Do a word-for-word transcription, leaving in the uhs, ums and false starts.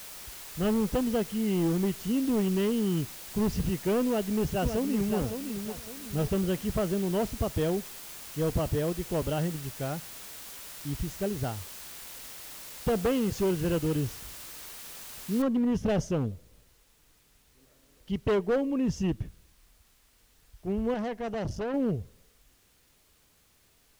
Nós não estamos aqui omitindo e nem crucificando a administração nenhuma. Nós estamos aqui fazendo o nosso papel, que é o papel de cobrar, reivindicar e fiscalizar. Também, senhores vereadores, uma administração que pegou o município com uma arrecadação